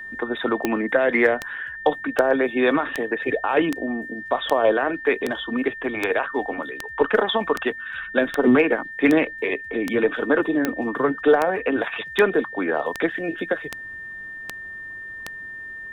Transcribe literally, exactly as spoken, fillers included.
de salud comunitaria, hospitales y demás. Es decir, hay un, un paso adelante en asumir este liderazgo, como le digo. ¿Por qué razón? Porque la enfermera tiene eh, eh, y el enfermero tienen un rol clave en la gestión del cuidado. ¿Qué significa gestión?